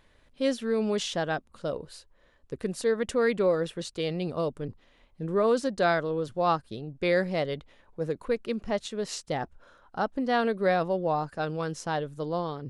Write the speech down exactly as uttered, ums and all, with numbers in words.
His room was shut up close. The conservatory doors were standing open, and Rosa Dartle was walking, bareheaded, with a quick, impetuous step, up and down a gravel walk on one side of the lawn.